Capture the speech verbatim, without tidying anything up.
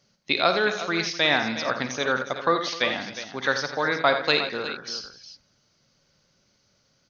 The other three spans are considered approach spans, which are supported by plate girths.